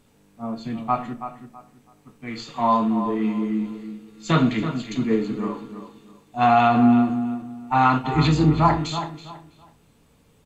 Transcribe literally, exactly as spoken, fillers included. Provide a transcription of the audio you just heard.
uh, Saint Patrick took place on the seventeenth, two days ago. Um, and it is in fact